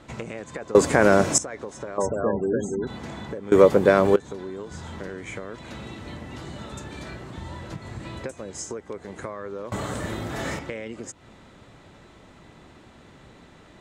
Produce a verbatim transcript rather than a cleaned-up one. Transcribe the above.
And it's got those kind of cycle style fenders that move up and down with the wheels. Very sharp. Definitely a slick looking car though. And you can